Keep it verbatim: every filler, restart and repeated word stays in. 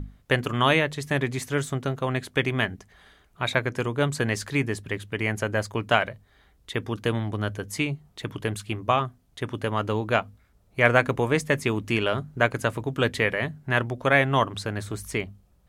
Pentru noi, aceste înregistrări sunt încă un experiment, așa că te rugăm să ne scrii despre experiența de ascultare, ce putem îmbunătăți, ce putem schimba, ce putem adăuga. Iar dacă povestea ți-e utilă, dacă ți-a făcut plăcere, ne-ar bucura enorm să ne susții.